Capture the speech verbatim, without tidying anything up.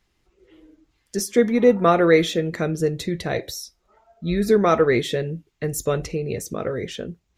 Distributed moderation comes in two types: user moderation and spontaneous moderation.